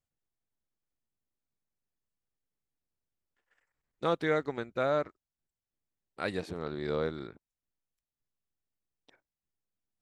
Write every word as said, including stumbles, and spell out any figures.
No, te iba a comentar. Ah, ya se me olvidó el,